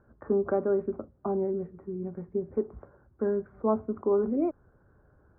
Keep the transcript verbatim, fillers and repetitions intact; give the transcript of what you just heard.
Congratulations on your admission to the University of Pittsburgh Swanson School of Engineering.